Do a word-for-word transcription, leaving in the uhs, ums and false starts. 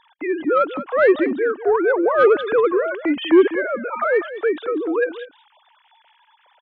It is not surprising, therefore, that Wallace Telegraphy should have the highest place on the list.